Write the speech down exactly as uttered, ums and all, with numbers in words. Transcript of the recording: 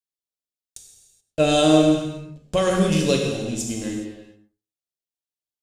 Um, Mara, who would you like to least be married?